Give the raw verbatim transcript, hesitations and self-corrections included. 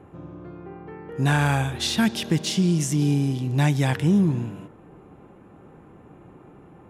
نه شک به چیزی نه یقین.